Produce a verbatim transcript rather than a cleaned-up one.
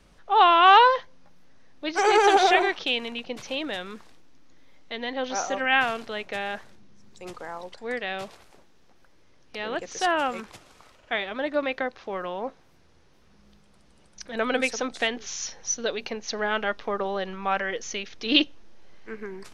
Aww! We just need some sugarcane and you can tame him. And then he'll just Uh-oh. sit around like a Being growled. weirdo. Yeah, let's um... Alright, I'm gonna go make our portal. And I'm gonna make some fence so that we can surround our portal in moderate safety. Mm-hmm.